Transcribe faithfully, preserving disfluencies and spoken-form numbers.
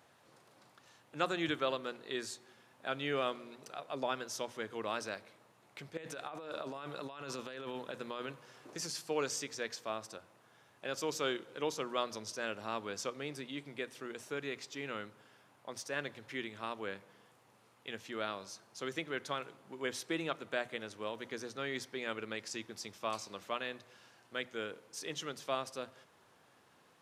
Another new development is our new um, alignment software called Isaac. Compared to other alignment, aligners available at the moment, this is four to six X faster. And it's also, it also runs on standard hardware, so it means that you can get through a thirty X genome on standard computing hardware in a few hours. So we think we're, trying to, we're speeding up the back end as well, because there's no use being able to make sequencing fast on the front end, make the instruments faster,